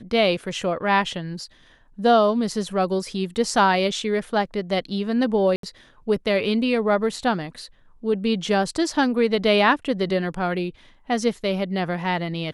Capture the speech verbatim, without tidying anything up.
day for short rations, though Missus Ruggles heaved a sigh as she reflected that even the boys, with their india-rubber stomachs, would be just as hungry the day after the dinner party as if they had never had any at